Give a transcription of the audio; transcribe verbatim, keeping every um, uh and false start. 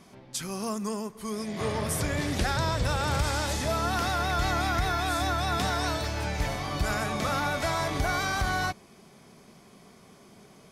저 높은 곳을 향하여 날마다 나